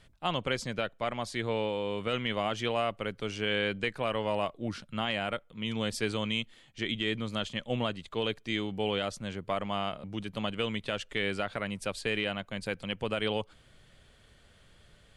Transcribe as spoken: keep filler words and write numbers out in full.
Áno, presne tak. Parma si ho veľmi vážila, pretože deklarovala už na jar minulej sezóny, že ide jednoznačne omladiť kolektív. Bolo jasné, že Parma bude to mať veľmi ťažké zachrániť sa v sérii a nakoniec sa jej to nepodarilo.